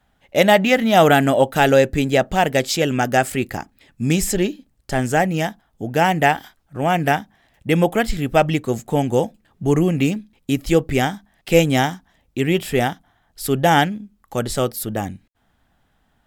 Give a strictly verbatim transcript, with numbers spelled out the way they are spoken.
En adier ni aorano okalo e pinje apar gachiel mag Afrika: Misri, Tanzania, Uganda, Rwanda, Democratic Republic of Congo, Burundi, Ethiopia, Kenya, Eritrea, Sudan kod South Sudan.